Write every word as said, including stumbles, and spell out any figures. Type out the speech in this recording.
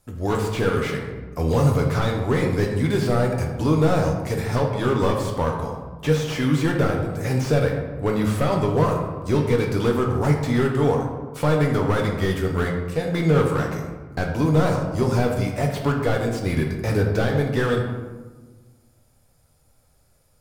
Worth cherishing. A one-of-a-kind ring that you designed at Blue Nile can help your love sparkle. Just choose your diamond and setting. When you've found the one, you'll get it delivered right to your door. Finding the right engagement ring can be nerve-wracking. At Blue Nile, you'll have the expert guidance needed and a diamond guarantee.